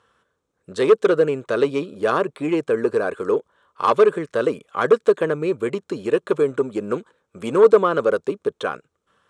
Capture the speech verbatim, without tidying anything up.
ஜெயத்ரதனின் தலையை யார் கீழே தள்ளுகிறார்களோ அவர்கள் தலை அடுத்த கணமே வெடித்து இறக்க வேண்டும் என்னும் வினோதமான வரத்தைப் பெற்றான்.